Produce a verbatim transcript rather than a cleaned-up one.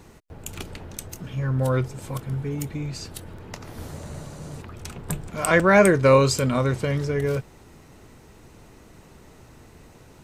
Here, more of the fucking babies. I'd rather those than other things, I guess.